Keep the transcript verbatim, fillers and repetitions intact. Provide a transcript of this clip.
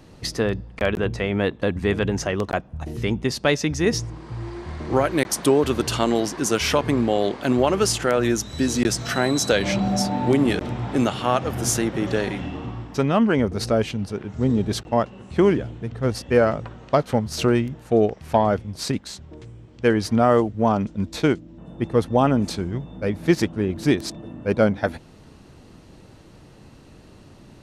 to go to the team at, at Vivid and say, look, I, I think this space exists? Right next door to the tunnels is a shopping mall and one of Australia's busiest train stations, Wynyard, in the heart of the C B D. The numbering of the stations at Wynyard is quite peculiar because there are platforms three, four, five and six. There is no one and two, because one and two, they physically exist, they don't have